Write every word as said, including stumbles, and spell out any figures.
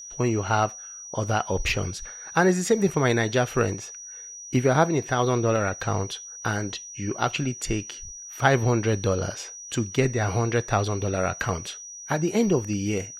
when you have other options. And it's the same thing for my Naija friends. If you're having a one thousand dollars account and you actually take five hundred dollars to get their one hundred thousand dollars account, at the end of the year,